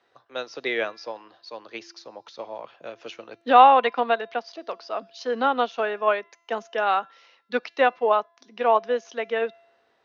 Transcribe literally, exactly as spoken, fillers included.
Men så det är ju en sån, sån risk som också har eh, försvunnit. Ja, och det kom väldigt plötsligt också. Kina annars har ju varit ganska duktiga på att gradvis lägga ut